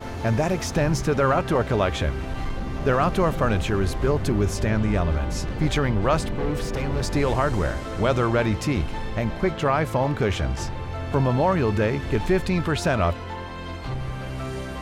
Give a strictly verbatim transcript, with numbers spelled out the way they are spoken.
and that extends to their outdoor collection. Their outdoor furniture is built to withstand the elements, featuring rust-proof stainless steel hardware, weather-ready teak, and quick-dry foam cushions. For Memorial Day, get fifteen percent off